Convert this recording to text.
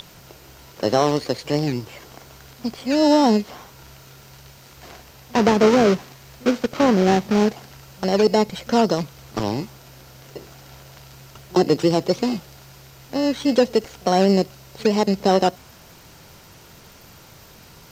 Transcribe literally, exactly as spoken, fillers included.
But all so strange. It sure was. Oh, by the way, Lisa called me last night on our way back to Chicago. Oh? What did she have to say? Uh, she just explained that she hadn't felt up